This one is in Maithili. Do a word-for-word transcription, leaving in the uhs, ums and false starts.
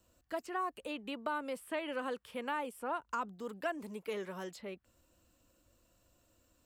कचराक एहि डिब्बामे सड़ि रहल खेनाइसँ आब दुर्गन्ध निकलि रहल छैक।